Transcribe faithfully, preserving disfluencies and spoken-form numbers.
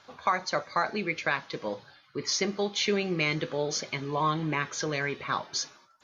Parts are partly retractable, with simple chewing mandibles and long maxillary palps.